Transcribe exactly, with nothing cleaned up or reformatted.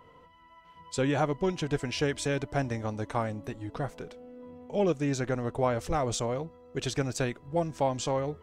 So you have a bunch of different shapes here depending on the kind that you crafted. All of these are going to require flower soil, which is going to take one farm soil,